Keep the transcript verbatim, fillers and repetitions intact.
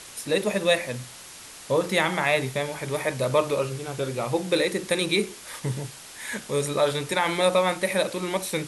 بس لقيت واحد واحد، فقلت يا عم عادي فاهم، واحد واحد ده برضه الارجنتين هترجع. هوب لقيت التاني جه والارجنتين عماله طبعا تحرق طول الماتش.